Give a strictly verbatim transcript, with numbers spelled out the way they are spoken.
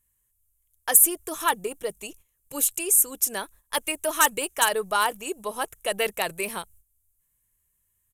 ਅਸੀਂ ਤੁਹਾਡੇ ਪ੍ਰਤੀ ਪੁਸ਼ਟੀ ਸੂਚਨਾ ਅਤੇ ਤੁਹਾਡੇ ਕਾਰੋਬਾਰ ਦੀ ਬਹੁਤ ਕਦਰ ਕਰਦੇ ਹਾਂ।